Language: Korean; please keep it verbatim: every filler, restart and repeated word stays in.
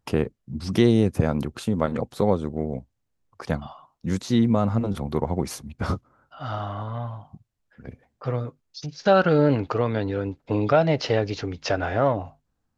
이렇게 무게에 대한 욕심이 많이 없어가지고 그냥 유지만 하는 정도로 하고 있습니다. 아, 네. 그럼 풋살은 그러면 이런 공간의 제약이 좀 있잖아요.